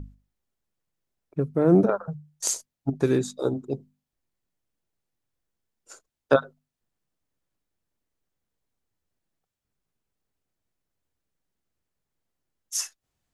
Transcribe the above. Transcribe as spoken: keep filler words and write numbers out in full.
¿Qué puede andar? Interesante. Ah,